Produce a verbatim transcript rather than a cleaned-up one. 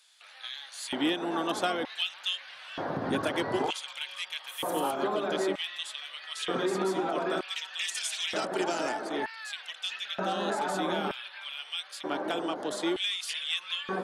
Si bien uno no sabe cuánto y hasta qué punto se practica este tipo de acontecimientos o de evacuaciones, es importante que esta seguridad privada. Sí, es importante que todo se siga con la máxima calma posible y siguiendo